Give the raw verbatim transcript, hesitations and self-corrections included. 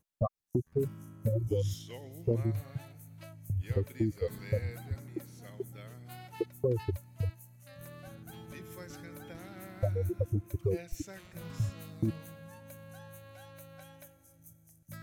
Só o mar e a brisa leve a me saudar me faz cantar essa canção.